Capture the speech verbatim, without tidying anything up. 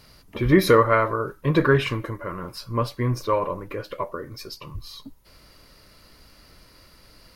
To do so, however, integration components must be installed on the guest operating systems.